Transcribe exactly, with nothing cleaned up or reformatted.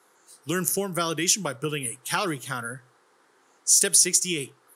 Learn form validation by building a calorie counter. Step sixty-eight.